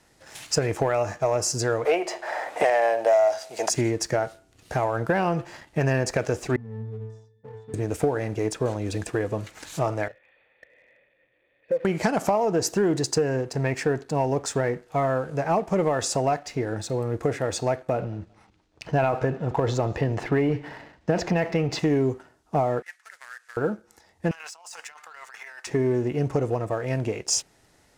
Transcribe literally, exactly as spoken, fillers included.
seventy-four L S zero eight, and uh, you can see it's got power and ground, and then it's got the three, the four AND gates. We're only using three of them on there. We kind of follow this through just to, to make sure it all looks right. Our, the output of our select here, so when we push our select button, that output, of course, is on pin three. That's connecting to our input of our inverter, and then it's also jumpered over here to the input of one of our AND gates.